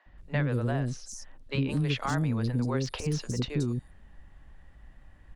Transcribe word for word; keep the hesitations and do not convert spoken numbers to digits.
Nevertheless, the English army was in the worst case of the two.